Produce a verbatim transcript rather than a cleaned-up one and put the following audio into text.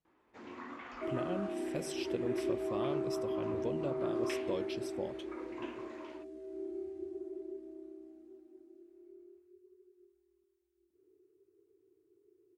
Planfeststellungsverfahren ist doch ein wunderbares deutsches Wort.